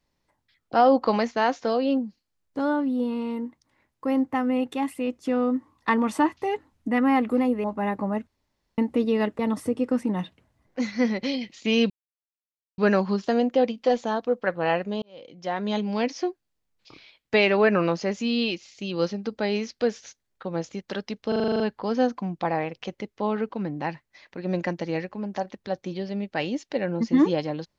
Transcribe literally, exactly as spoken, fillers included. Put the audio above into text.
Pau, ¿cómo estás? ¿Todo bien? Todo bien. Cuéntame, ¿qué has hecho? ¿Almorzaste? Dame alguna idea como para comer. Gente llega al piano, no sé qué cocinar. Sí, bueno, justamente ahorita estaba por prepararme ya mi almuerzo, pero bueno, no sé si, si vos en tu país pues comeste otro tipo de cosas como para ver qué te puedo recomendar, porque me encantaría recomendarte platillos de mi país, pero no sé Ujú. si allá los